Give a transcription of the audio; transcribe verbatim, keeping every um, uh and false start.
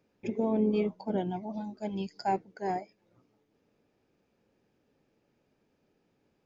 bigerwaho n'iri koranabuhanga ni i Kabgayi